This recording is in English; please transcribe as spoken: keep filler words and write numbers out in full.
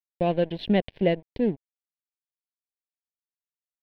Brother De Smet fled too.